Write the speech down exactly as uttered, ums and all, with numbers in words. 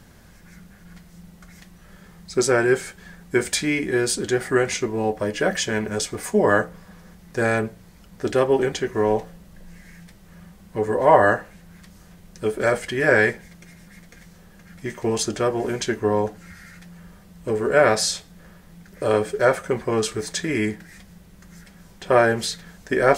says that if if t is a differentiable bijection as before, then the double integral over r of f dA equals the double integral over s of f composed with t times the